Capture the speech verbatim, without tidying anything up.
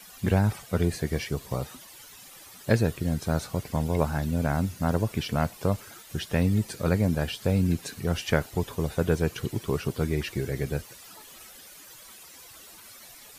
Gráf a részeges jobbhalf. ezerkilencszázhatvan-valahány nyarán már a vak is látta, hogy Steinitz, a legendás Steinitz-Jasszák-Podhola fedezetsor utolsó tagja is kiöregedett.